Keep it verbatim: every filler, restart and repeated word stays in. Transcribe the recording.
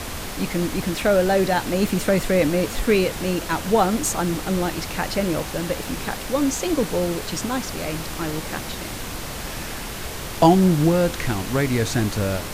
You can you can throw a load at me. If you throw three at me, three at me at once, I'm unlikely to catch any of them. But if you catch one single ball, which is nicely aimed, I will catch it. On word count, Radio Centre